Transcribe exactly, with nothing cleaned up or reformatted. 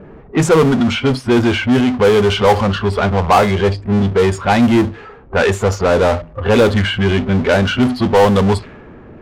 Ist aber mit einem Schliff sehr, sehr schwierig, weil ja der Schlauchanschluss einfach waagerecht in die Base reingeht. Da ist das leider relativ schwierig, einen geilen Schliff zu bauen. Da muss